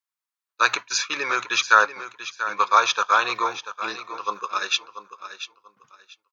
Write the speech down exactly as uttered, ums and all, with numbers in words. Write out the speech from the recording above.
Da gibt es viele Möglichkeiten im Bereich der Reinigung, in anderen Bereichen.